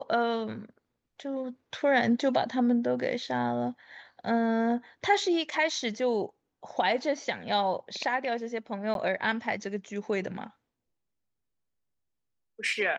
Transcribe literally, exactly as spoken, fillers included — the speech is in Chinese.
呃，就突然就把他们都给杀了。嗯、他是一开始就怀着想要杀掉这些朋友而安排这个聚会的吗？不是，